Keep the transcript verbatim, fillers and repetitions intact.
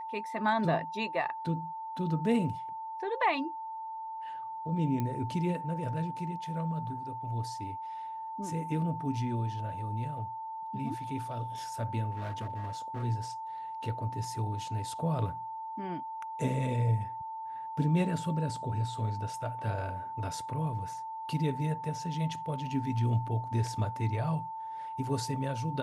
O que que você manda? Tu- Diga. tu- Tudo bem? Tudo bem. Ô menina, eu queria, na verdade, eu queria tirar uma dúvida com você. Hum, Você- eu não pude ir hoje na reunião e uhum, fiquei fal- sabendo lá de algumas coisas que aconteceu hoje na escola. hum, É, primeiro é sobre as correções das, ta- da- das provas. Queria ver até se a gente pode dividir um pouco desse material e você me ajudar.